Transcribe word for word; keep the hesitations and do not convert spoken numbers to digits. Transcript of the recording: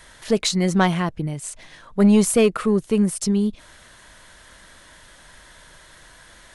Affliction is my happiness. When you say cruel things to me,